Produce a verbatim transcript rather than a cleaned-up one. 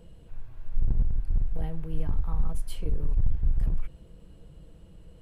when we are asked to complete